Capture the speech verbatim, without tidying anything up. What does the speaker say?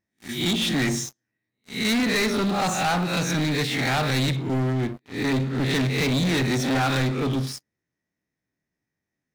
Ixi, mas... E desde o ano passado está sendo investigado aí por, porque ele teria desviado aí produtos